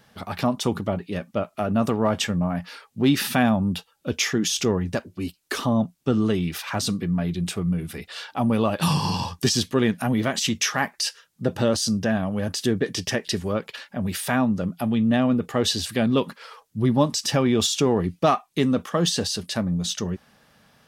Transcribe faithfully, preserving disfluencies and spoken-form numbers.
I can't talk about it yet, but another writer and I, we found a true story that we can't believe hasn't been made into a movie. And we're like, oh, this is brilliant. And we've actually tracked the person down. We had to do a bit of detective work and we found them. And we're now in the process of going, look, we want to tell your story. But in the process of telling the story,